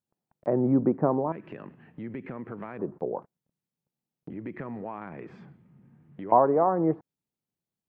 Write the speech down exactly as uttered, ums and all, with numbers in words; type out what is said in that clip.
And you become like him. You become provided for. You become wise. You already are in your